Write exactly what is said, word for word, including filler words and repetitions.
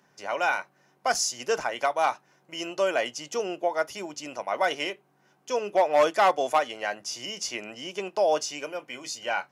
時候呢，不時都提及啊，面對嚟自中國嘅挑戰同埋威脅，中國外交部發言人此前已經多次咁樣表示啊，